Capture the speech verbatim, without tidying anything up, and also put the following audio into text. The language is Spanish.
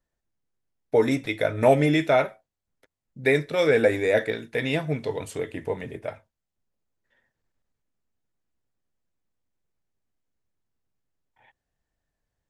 política no militar dentro de la idea que él tenía junto con su equipo militar.